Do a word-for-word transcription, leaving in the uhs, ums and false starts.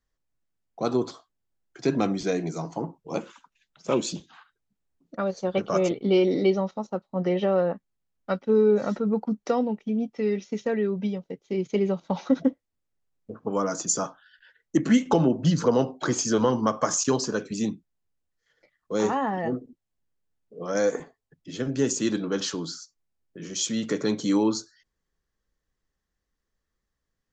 Quoi d'autre? Peut-être m'amuser avec mes enfants. Ouais, ça aussi. Ah ouais, c'est vrai C'est que parti. les, les enfants, ça prend déjà euh, un peu, un peu beaucoup de temps, donc limite, euh, c'est ça le hobby, en fait, c'est c'est les enfants. Voilà, c'est ça. Et puis, comme hobby, vraiment précisément, ma passion, c'est la cuisine. Ouais, Ah, ouais. J'aime bien essayer de nouvelles choses. Je suis quelqu'un qui ose